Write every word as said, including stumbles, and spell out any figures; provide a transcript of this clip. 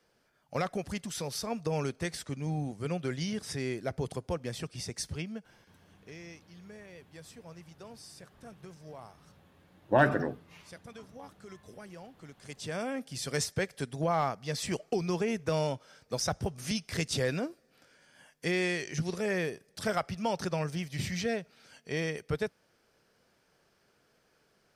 On l'a compris tous ensemble dans le texte que nous venons de lire, c'est l'apôtre Paul bien sûr qui s'exprime et il met bien sûr en évidence certains devoirs. Certains devoirs que le croyant, que le chrétien qui se respecte doit bien sûr honorer dans, dans sa propre vie chrétienne. Et je voudrais très rapidement entrer dans le vif du sujet et peut-être